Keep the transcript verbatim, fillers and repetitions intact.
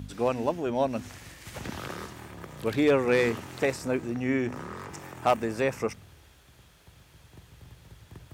It's gone, lovely morning. We're here uh, testing out the new Hardy Zephyr